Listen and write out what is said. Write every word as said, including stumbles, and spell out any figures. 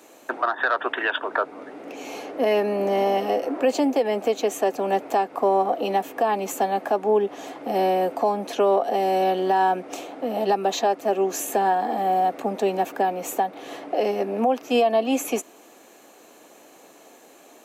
Buonasera a tutti gli ascoltatori. Eh, recentemente c'è stato un attacco in Afghanistan, a Kabul, eh, contro eh, la, eh, l'ambasciata russa eh, appunto in Afghanistan. Eh, molti analisti